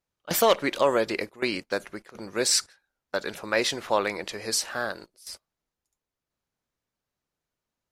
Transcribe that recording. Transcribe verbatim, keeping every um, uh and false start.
I thought we'd already agreed that we couldn't risk that information falling into his hands.